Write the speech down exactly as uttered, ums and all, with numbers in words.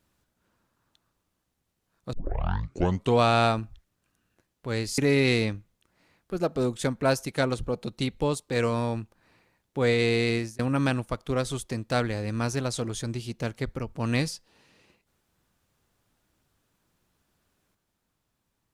En cuanto a pues, pues la producción plástica, los prototipos, pero pues de una manufactura sustentable, además de la solución digital que propones.